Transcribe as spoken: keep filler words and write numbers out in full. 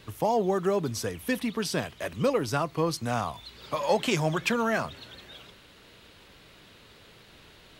Fall wardrobe and save fifty percent at Miller's Outpost now. Uh, okay, Homer, turn around.